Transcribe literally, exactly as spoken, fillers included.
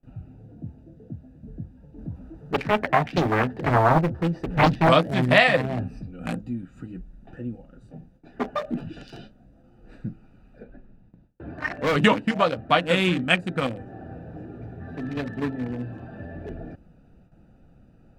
The trick actually worked and allowed the police to catch up and make plans. I do forget Pennywise. Oh, yo, you about to bite? Hey, Mexico.